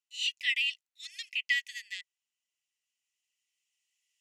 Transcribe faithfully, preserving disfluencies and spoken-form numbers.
ഈ കടയിൽ ഒന്നും കിട്ടാത്തതെന്ന്